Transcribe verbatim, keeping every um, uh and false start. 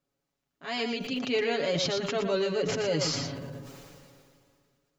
I am meeting Tyrell at Shelton Boulevard first.